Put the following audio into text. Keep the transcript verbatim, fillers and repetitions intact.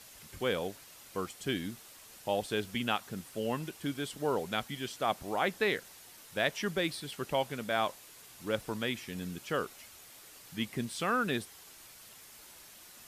twelve, verse two, Paul says, be not conformed to this world. Now, if you just stop right there, that's your basis for talking about reformation in the church. The concern is